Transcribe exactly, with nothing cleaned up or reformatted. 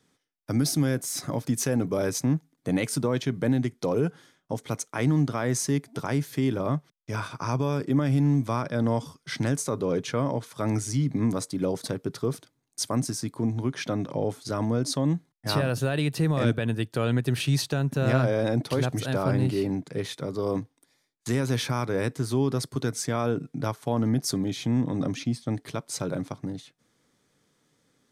Da müssen wir jetzt auf die Zähne beißen. Der nächste Deutsche, Benedikt Doll, auf Platz einunddreißig, drei Fehler. Ja, aber immerhin war er noch schnellster Deutscher auf Rang sieben, was die Laufzeit betrifft. zwanzig Sekunden Rückstand auf Samuelsson. Ja. Tja, das leidige Thema bei Benedikt Doll mit dem Schießstand. Da ja, er enttäuscht mich dahingehend nicht. Echt. Also sehr, sehr schade. Er hätte so das Potenzial, da vorne mitzumischen und am Schießstand klappt es halt einfach nicht.